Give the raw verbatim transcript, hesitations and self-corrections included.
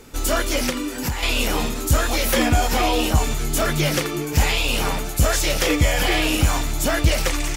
Turkey, ham, turkey, ham, turkey, ham, turkey, ham, turkey,